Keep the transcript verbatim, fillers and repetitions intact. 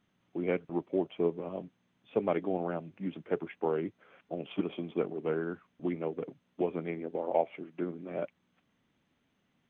We had reports of um, somebody going around using pepper spray on citizens that were there. We know that wasn't any of our officers doing that.